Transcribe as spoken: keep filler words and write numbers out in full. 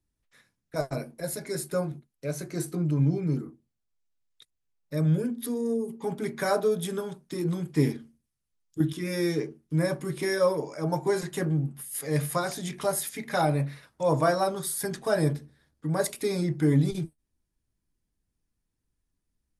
Cara, essa questão, essa questão do número é muito complicado de não ter, não ter, porque, né, porque é o- é uma coisa que é, é fácil de classificar, né? Ó, vai lá no cento e quarenta. Por mais que tenha hiperlink,